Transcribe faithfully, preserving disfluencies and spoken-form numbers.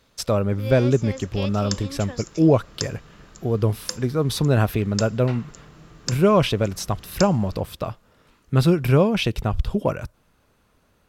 stör mig väldigt mycket på när de till exempel åker. Och de, liksom, som den här filmen, där, där de rör sig väldigt snabbt framåt ofta. Men så rör sig knappt håret.